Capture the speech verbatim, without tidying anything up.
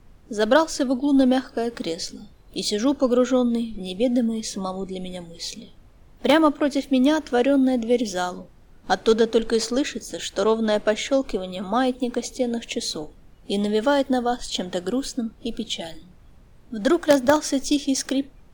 Забрался в углу на мягкое кресло и сижу погруженный в неведомые самому для меня мысли. Прямо против меня отворенная дверь в залу. Оттуда только и слышится, что ровное пощелкивание маятника стенных часов и навевает на вас чем-то грустным и печальным. Вдруг раздался тихий скрип